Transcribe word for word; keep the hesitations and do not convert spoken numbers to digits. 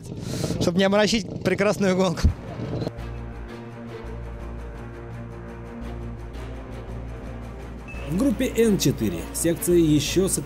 чтобы не омрачить прекрасную гонку. В группе эн четыре секция еще с